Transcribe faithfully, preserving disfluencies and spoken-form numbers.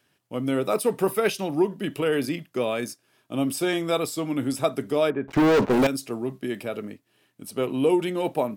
I'm there. That's what professional rugby players eat, guys. And I'm saying that as someone who's had the guided tour of the Leinster Rugby Academy. It's about loading up on